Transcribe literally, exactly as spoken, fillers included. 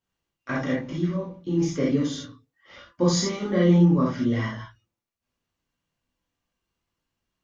atractivo y misterioso, posee una lengua afilada.